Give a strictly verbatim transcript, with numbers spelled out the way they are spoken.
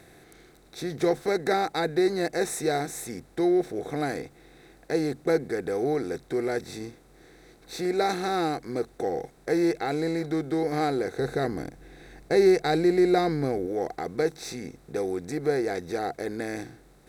Tsidzɔƒe gã aɖee nye esia si towo ƒo xlãe eye kpe geɖewo le to la dzi. Tsi la hã me kɔ eye alilĩdodo hã le xexea me eye alili la me wɔ abe tsi ɖe wòdi be yeadza ene.